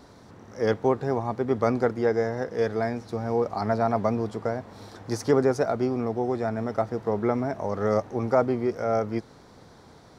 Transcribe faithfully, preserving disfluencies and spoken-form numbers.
Airport है वहाँ पे भी बंद कर दिया गया है। एयरलाइंस जो है वो आना जाना बंद हो चुका है, जिसकी वजह से अभी उन लोगों को जाने में काफ़ी प्रॉब्लम है और उनका भी वी, वी,